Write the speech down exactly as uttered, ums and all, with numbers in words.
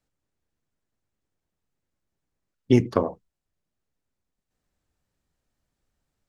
اكيد طبعا.